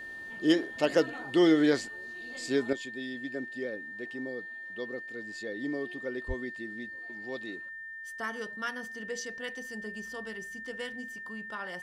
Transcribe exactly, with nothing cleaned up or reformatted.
І така дойдов се, значи, да и видам тие, дека имало добра традиција, имало тука лековити води. Стариот манастир беше претесен да ги собере сите верници кои палеа